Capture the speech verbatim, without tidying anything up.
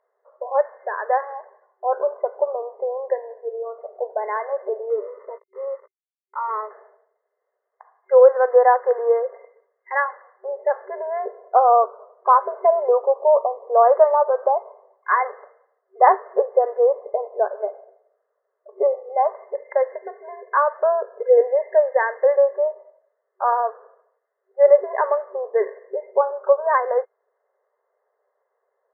बहुत ज़्यादा है और उन सबको मेंटेन करने के लिए, उन सबको बनाने के लिए, सबकी शोज वगैरह के लिए, है ना, इन सब के लिए काफ़ी सारे लोगों को एम्प्लॉय करना पड़ता है and thus it generates employment. Okay, next specifically आप रेलवे का एग्जाम्पल देके यूनिटी अमंग पीपल, इस पॉइंट को भी हाईलाइट